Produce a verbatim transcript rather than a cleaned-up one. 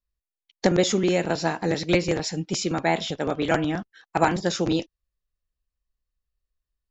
També solia resar a l'església de la Santíssima Verge de Babilònia abans d'assumir.